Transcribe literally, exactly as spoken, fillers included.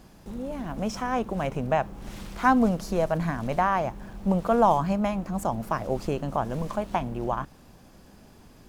เนี่ยไม่ใช่กูหมายถึงแบบถ้ามึงเคลียร์ปัญหาไม่ได้อะมึงก็รอให้แม่งทั้งสองฝ่ายโอเคกันก่อนแล้วมึงค่อยแต่งดีวะ